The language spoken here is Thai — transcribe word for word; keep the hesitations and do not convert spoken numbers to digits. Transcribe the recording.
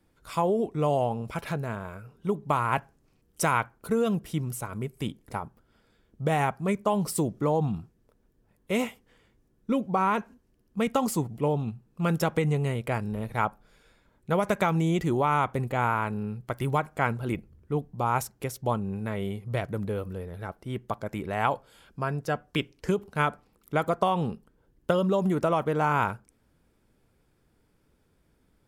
เขาลองพัฒนาลูกบาสจากเครื่องพิมพ์สามมิติครับแบบไม่ต้องสูบลมเอ๊ะลูกบาสไม่ต้องสูบลมมันจะเป็นยังไงกันนะครับนวัตกรรมนี้ถือว่าเป็นการปฏิวัติการผลิตลูกบาสเกตบอลในแบบเดิมๆเลยนะครับที่ปกติแล้วมันจะปิดทึบครับแล้วก็ต้องเติมลมอยู่ตลอดเวลา